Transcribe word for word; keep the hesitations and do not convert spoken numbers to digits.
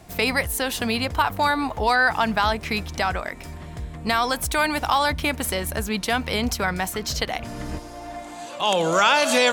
favorite social media platform, or on valley creek dot org. Now let's join with all our campuses as we jump into our message today. All right,